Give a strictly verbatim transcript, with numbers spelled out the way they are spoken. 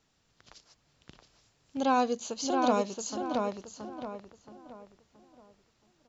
нравится все нравится все нравится